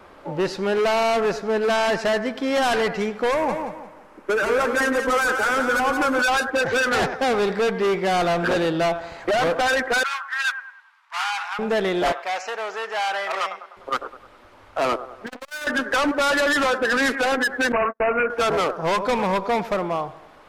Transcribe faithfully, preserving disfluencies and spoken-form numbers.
बिस्मिल्लाह बिस्मिल्लाह। शाह जी की हाल है, ठीक हो? अल्लाह का मिजाज कैसे में? बिल्कुल ठीक है अल्हम्दुलिल्लाह। अल्हम्दुलिल्लाह। कैसे रोजे जा रहे हैं? कम तकलीफ हुक्म हुक्म फरमाओ।